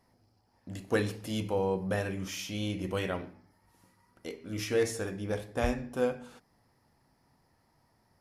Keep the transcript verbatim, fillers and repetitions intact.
di quel tipo ben riusciti, poi era, un- e riusciva a essere divertente